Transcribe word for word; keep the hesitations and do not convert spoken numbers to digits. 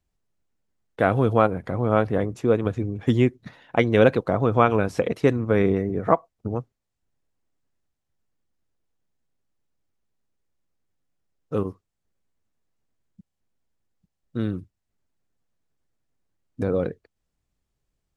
Cá hồi hoang à? Cá hồi hoang thì anh chưa, nhưng mà hình, hình như anh nhớ là kiểu cá hồi hoang là sẽ thiên về rock đúng không? Ừ. Ừ. Được rồi.